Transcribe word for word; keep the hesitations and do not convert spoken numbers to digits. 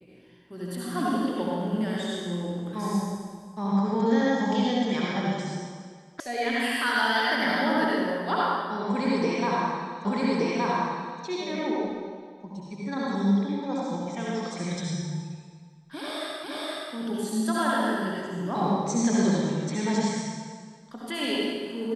도대체 한 이것도 먹냐 식으로 그랬어. 어. 어 그거는 거기는 좀 양반이었어. 아 나는 약간 양반들이 그런 거야? 어 그리고 내가 그리고 내가 실제로 거기 베트남 방문 통틀어서 거기 살고 나서 제일 맛있는 것 같아. 어 너 진짜 많이 먹었네 그 정도야? 어 진짜 그 정도야. 제일 맛있어. 갑자기 그